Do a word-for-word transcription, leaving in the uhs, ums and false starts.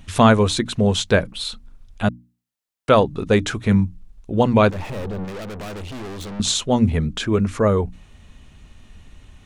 five or six more steps, and felt that they took him one by the head and the other by the heels and swung him to and fro.